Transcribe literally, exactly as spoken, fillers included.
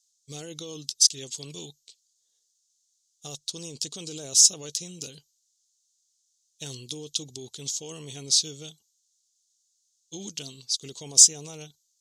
Marigold skrev på en bok. Att hon inte kunde läsa var ett hinder. Ändå tog boken form i hennes huvud. Orden skulle komma senare,